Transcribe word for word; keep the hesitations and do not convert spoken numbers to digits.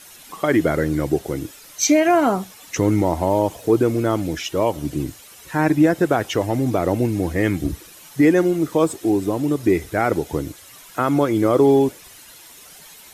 کاری برای اینا بکنی. چرا؟ چون ماها خودمونم مشتاق بودیم. تربیت بچه هامون برامون مهم بود. دلمون میخواست اوضاعمون رو بهتر بکنیم. اما اینا رو